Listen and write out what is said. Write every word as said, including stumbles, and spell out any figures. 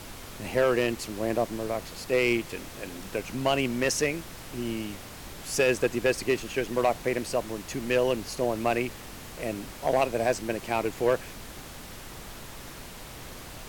inheritance from Randolph and Murdoch's estate, and, and there's money missing. He says that the investigation shows Murdoch paid himself more than two mil in stolen money, and a lot of it hasn't been accounted for.